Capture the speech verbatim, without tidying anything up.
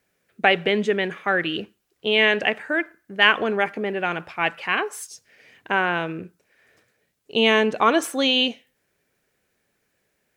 by Benjamin Hardy. And I've heard that one recommended on a podcast. Um, and honestly,